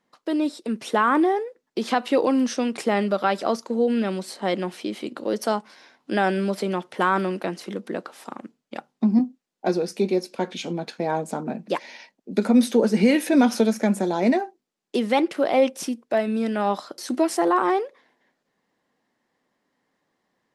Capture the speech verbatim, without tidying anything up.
bin ich im Planen. Ich habe hier unten schon einen kleinen Bereich ausgehoben. Der muss halt noch viel, viel größer. Und dann muss ich noch planen und ganz viele Blöcke farmen. Ja. Mhm. Also es geht jetzt praktisch um Material sammeln. Ja. Bekommst du also Hilfe? Machst du das ganz alleine? Eventuell zieht bei mir noch Superseller ein.